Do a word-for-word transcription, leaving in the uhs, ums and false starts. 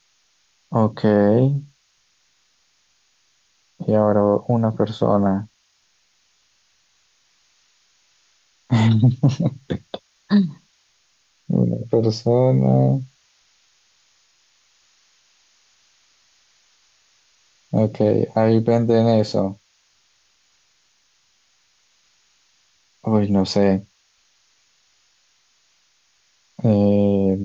Ok, y ahora una persona. Una persona. Ok, ahí venden eso. Uy, no sé. Eh,